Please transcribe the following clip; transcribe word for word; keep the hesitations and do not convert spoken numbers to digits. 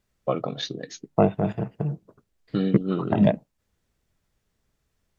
あるかもしれないですね。はいはいはいはい。うんうんうん。なんか、